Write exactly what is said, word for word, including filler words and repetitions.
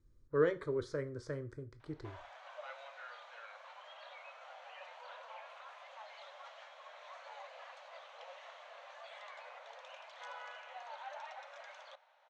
Warenka was saying the same thing to Kitty.